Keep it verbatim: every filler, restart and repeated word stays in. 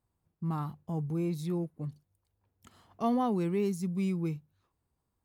ma ọ bụ eziokwu. Ọnwa were ezigbo iwe